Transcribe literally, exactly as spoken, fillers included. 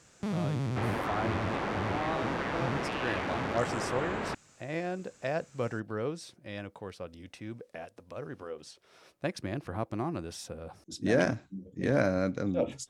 Uh, you can find me on Instagram on Marcy Sawyers and at Buttery Bros, and of course on YouTube at the Buttery Bros. Thanks, man, for hopping on to this. Uh, this yeah, yeah. I'm